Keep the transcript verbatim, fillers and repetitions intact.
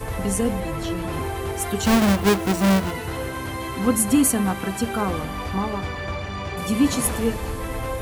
Без обид, Женя. Стучал ногой по земле. Вот здесь она протекала, мала. В девичестве